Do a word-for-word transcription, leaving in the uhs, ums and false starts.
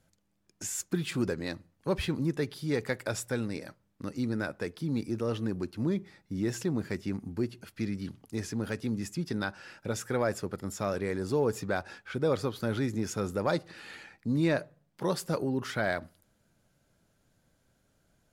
с причудами. В общем, не такие, как остальные. Но именно такими и должны быть мы, если мы хотим быть впереди. Если мы хотим действительно раскрывать свой потенциал, реализовывать себя, шедевр собственной жизни создавать, не просто улучшая